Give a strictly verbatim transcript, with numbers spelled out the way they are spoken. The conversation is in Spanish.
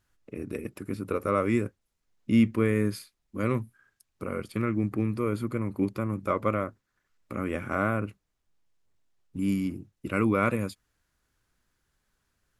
eh, de esto que se trata la vida. Y pues, bueno, para ver si en algún punto eso que nos gusta nos da para, para viajar y ir a lugares